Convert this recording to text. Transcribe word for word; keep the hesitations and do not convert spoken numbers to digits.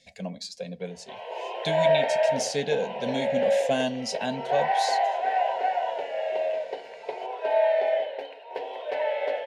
economic sustainability. Do we need to consider the movement of fans and clubs?